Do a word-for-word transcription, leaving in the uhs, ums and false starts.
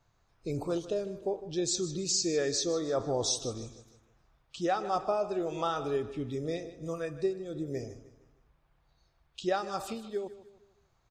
In quel tempo Gesù disse ai suoi apostoli: «Chi ama padre o madre più di me non è degno di me. Chi ama figlio